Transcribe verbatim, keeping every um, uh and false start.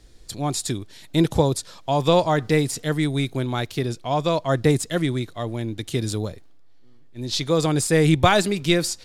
wants to, in quotes, although our dates every week when my kid is, although our dates every week are when the kid is away. And then she goes on to say, he buys me gifts